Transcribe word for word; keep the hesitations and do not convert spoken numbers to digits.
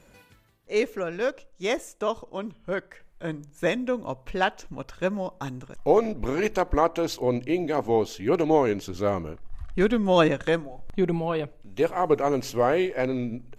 Efler Lück, jes doch und hück. Een Sendung ob Platt mit Remo Andre. Und Britta Plattes und Inga Voss. Jode Morgen zusammen. Jode Morgen, Remo. Jode Morgen. Der arbeitet allen zwei. En